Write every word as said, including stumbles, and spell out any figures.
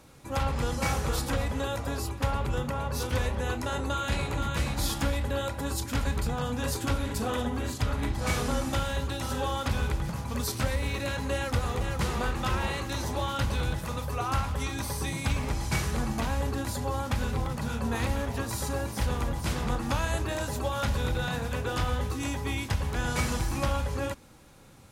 Problem, straighten out this problem, straighten out my mind, straighten out this crooked tongue, this crooked tongue, this crooked tongue. My mind has wandered from the straight and narrow. My mind has wandered from the flock you see. My mind has wandered, the man just said so. My mind has wandered, I had it on T V and the flock.